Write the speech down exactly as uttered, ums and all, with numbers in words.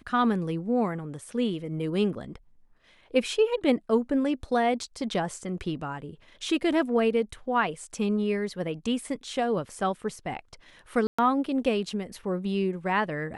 commonly worn on the sleeve in New England. If she had been openly pledged to Justin Peabody, she could have waited twice ten years with a decent show of self-respect, for long engagements were viewed rather